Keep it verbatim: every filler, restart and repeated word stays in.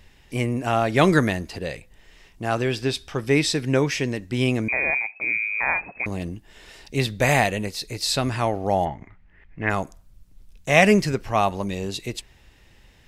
in uh, younger men today. Now, there's this pervasive notion that being a masculine is bad and it's it's somehow wrong. Now, adding to the problem is it's